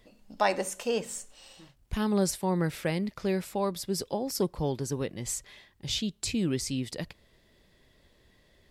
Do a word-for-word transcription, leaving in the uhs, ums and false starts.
by this case. Pamela's former friend Claire Forbes was also called as a witness, as she too received a